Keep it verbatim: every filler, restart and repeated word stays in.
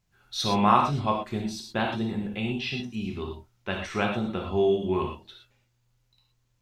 Sir Martin Hopkins battling an ancient evil that threatened the whole world.